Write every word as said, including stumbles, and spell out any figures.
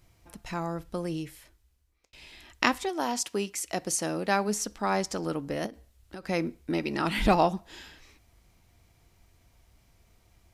The power of belief. After last week's episode, I was surprised a little bit. Okay, maybe not at all.